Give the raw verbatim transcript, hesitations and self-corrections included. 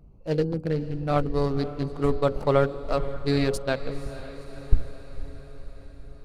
Elizabeth did not go with this group but followed a few years later.